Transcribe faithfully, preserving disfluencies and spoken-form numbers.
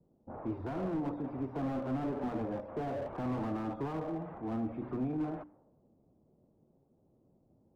Izany no mahasotsika isan'antanarako Madagasikara, fanaovana antoavy ho an'ny fitoniana